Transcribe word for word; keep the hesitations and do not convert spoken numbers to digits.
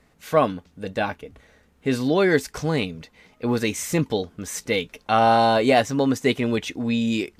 from the docket. His lawyers claimed it was a simple mistake. Uh, yeah, a simple mistake in which we